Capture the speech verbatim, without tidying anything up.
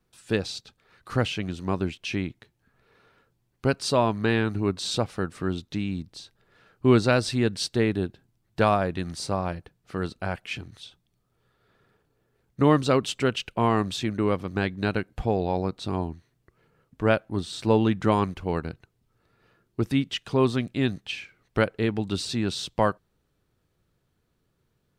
fist, crushing his mother's cheek. Brett saw a man who had suffered for his deeds, who, as, as he had stated, died inside for his actions. Norm's outstretched arm seemed to have a magnetic pull all its own. Brett was slowly drawn toward it. With each closing inch, Brett able to see a spark.